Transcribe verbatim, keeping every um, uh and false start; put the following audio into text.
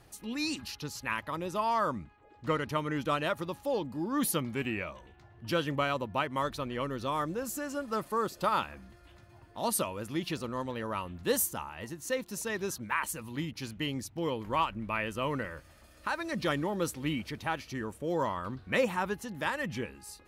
leech to snack on his arm. Go to Tomo News dot net for the full gruesome video. Judging by all the bite marks on the owner's arm, this isn't the first time. Also, as leeches are normally around this size, it's safe to say this massive leech is being spoiled rotten by his owner. Having a ginormous leech attached to your forearm may have its advantages.